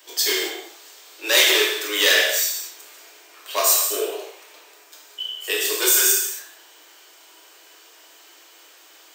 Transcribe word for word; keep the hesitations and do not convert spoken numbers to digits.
to negative three x plus four. Okay, so this is